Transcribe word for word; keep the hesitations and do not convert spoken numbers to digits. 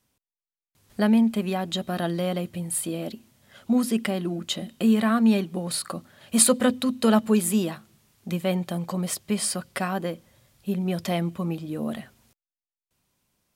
La mente viaggia parallela ai pensieri, musica e luce, e i rami e il bosco, e soprattutto la poesia diventan, come spesso accade, il mio tempo migliore.